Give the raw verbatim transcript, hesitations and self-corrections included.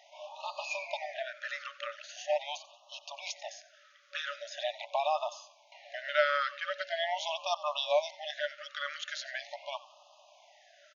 representan un grave peligro para los usuarios y turistas, pero no serán reparadas. Pues mira, aquí lo que tenemos ahorita prioridad es, por ejemplo, queremos que se me compre